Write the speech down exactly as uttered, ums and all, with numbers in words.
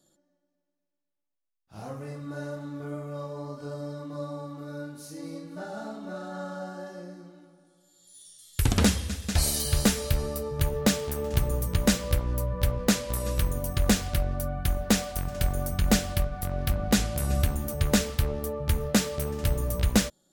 I remember all the moments in my mind.